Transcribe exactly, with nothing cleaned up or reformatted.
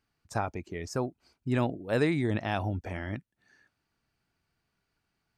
topic here. So, you know, whether you're an at-home parent